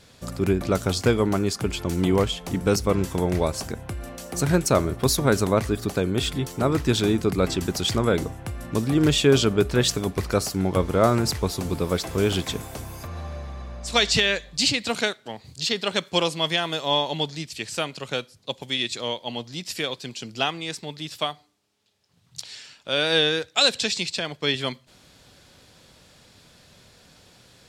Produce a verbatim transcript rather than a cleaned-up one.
który dla każdego ma nieskończoną miłość i bezwarunkową łaskę. Zachęcamy, posłuchaj zawartych tutaj myśli, nawet jeżeli to dla Ciebie coś nowego. Modlimy się, żeby treść tego podcastu mogła w realny sposób budować Twoje życie. Słuchajcie, dzisiaj trochę, o, dzisiaj trochę porozmawiamy o, o modlitwie. Chcę wam trochę opowiedzieć o, o modlitwie, o tym, czym dla mnie jest modlitwa. Yy, ale wcześniej chciałem opowiedzieć wam